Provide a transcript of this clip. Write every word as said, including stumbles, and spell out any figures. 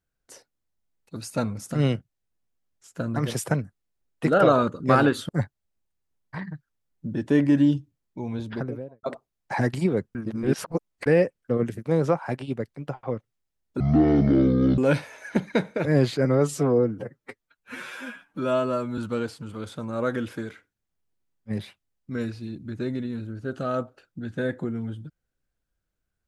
طب استنى استنى امم استنى انا مش كده. هستنى. تيك لا توك لا يلا. معلش. بتجري ومش خلي بالك، بتلعب. هجيبك اللي يسقط. لا لو اللي في دماغي صح هجيبك، انت حر. لا ماشي انا بس بقول لك. لا لا مش بغش مش بغش، انا راجل فير. ماشي. ماشي، بتجري مش بتتعب، بتاكل ومش